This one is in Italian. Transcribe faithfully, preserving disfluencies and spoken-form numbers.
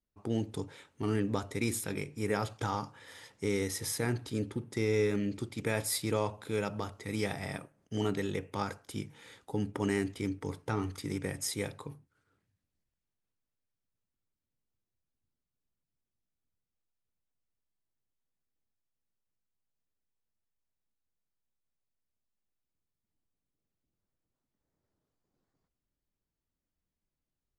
appunto, ma non il batterista che in realtà eh, se senti in, tutte- in tutti i pezzi rock la batteria è una delle parti componenti importanti dei pezzi, ecco.